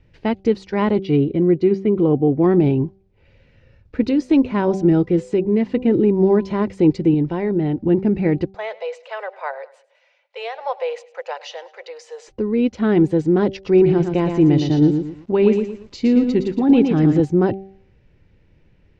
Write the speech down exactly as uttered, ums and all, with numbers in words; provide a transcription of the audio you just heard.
effective strategy in reducing global warming. Producing cow's milk is significantly more taxing to the environment when compared to plant-based counterparts. The animal-based production produces three times as much greenhouse gas emissions, wastes two to twenty times as much